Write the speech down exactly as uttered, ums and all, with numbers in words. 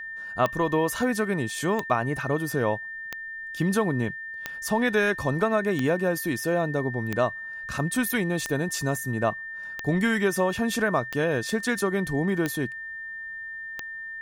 앞으로도 사회적인 이슈 많이 다뤄주세요. 김정우님, 성에 대해 건강하게 이야기할 수 있어야 한다고 봅니다. 감출 수 있는 시대는 지났습니다. 공교육에서 현실에 맞게 실질적인 도움이 될 수 있